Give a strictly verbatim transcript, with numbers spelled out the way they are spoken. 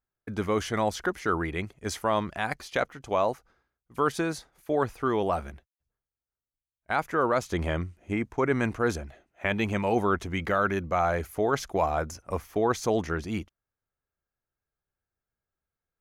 Devotional scripture reading is from Acts chapter twelve, verses four through eleven. After arresting him, he put him in prison, handing him over to be guarded by four squads of four soldiers each.